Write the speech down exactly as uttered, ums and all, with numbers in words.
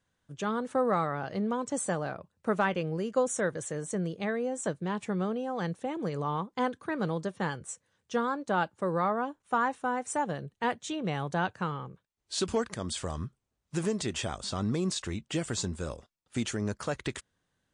John Ferrara in Monticello, providing legal services in the areas of matrimonial and family law and criminal defense. john dot ferrara five five seven at gmail dot com. Support comes from The Vintage House on Main Street, Jeffersonville, featuring eclectic